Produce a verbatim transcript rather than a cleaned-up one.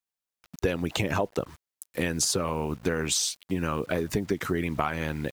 then we can't help them. And so there's, you know, I think that creating buy-in